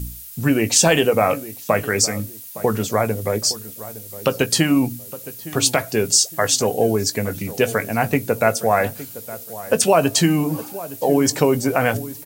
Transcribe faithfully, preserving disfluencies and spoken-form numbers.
really excited about bike racing or just riding their bikes. But the two perspectives are still always going to be different. And I think that that's why, that's why the two always coexist. I mean,